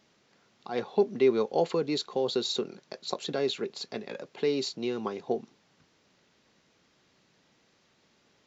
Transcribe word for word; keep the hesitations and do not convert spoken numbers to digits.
I hope they will offer these courses soon at subsidised rates and at a place near my home